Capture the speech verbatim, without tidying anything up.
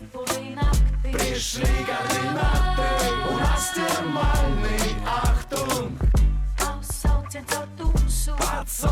Пришли координаты, у нас термальный, Achtung! Под